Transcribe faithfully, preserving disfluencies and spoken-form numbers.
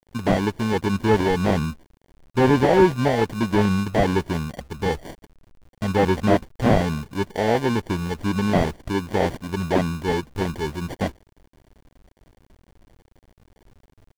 by looking at imperial men, there is always more to be gained by looking at the best, and there is not time, with all the looking of human life, to exhaust even one great painter's instruction.